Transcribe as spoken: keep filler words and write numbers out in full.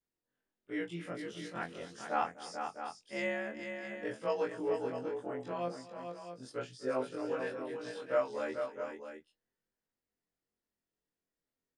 but your defense was just not getting stops. And it felt like whoever won the coin toss, especially Seattle was going to win it, like it just felt like